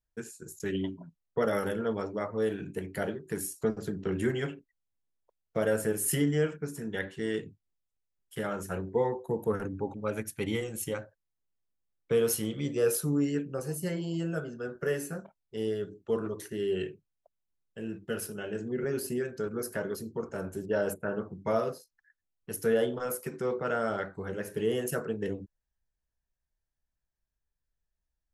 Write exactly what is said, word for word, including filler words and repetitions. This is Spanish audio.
Pues estoy por ahora en lo más bajo del, del cargo, que es consultor junior. Para ser senior, pues tendría que, que avanzar un poco, coger un poco más de experiencia. Pero sí, mi idea es subir, no sé si ahí en la misma empresa, eh, por lo que el personal es muy reducido, entonces los cargos importantes ya están ocupados. Estoy ahí más que todo para coger la experiencia, aprender un